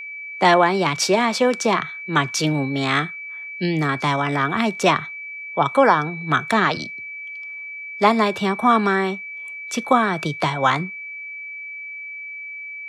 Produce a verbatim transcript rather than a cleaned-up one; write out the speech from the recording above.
台湾夜市仔小食嘛真有名，毋若台湾人爱食，外国人嘛喜意。咱来听看卖，即寡伫台湾。